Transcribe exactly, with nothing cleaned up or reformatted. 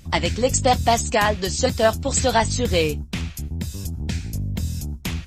avec l'expert Pascal de Sutter pour se rassurer.